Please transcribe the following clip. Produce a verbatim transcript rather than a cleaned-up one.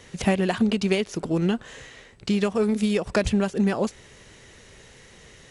Die Teile lachen, geht die Welt zugrunde, die doch irgendwie auch ganz schön was in mir aus...